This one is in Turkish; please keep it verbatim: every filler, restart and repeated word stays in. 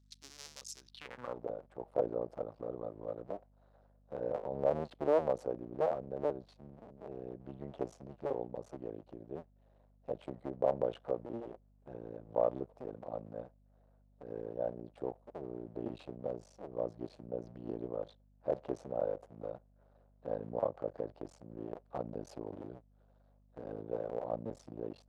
olması ki onlarda çok faydalı tarafları var bu arada. Ee, onların hiçbiri olmasaydı bile anneler için e, bir gün kesinlikle olması gerekirdi. Ya çünkü bambaşka bir e, varlık diyelim anne. E, yani çok e, değişilmez, vazgeçilmez bir yeri var. Herkesin hayatında. Yani muhakkak herkesin bir annesi oluyor. E, ve o annesiyle işte